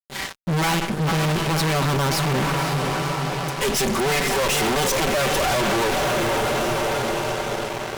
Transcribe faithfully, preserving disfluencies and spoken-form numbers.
like the Israel-Hamas war? It's a great question. Let's get back to Al Gore.